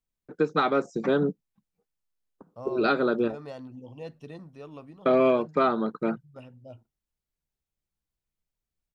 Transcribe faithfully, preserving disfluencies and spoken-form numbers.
تسمع بس، فاهم؟ في اه الاغلب انت يعني. فاهم، يعني الاغنيه الترند يلا بينا اه ودي فاهمك فاهم. بحبها.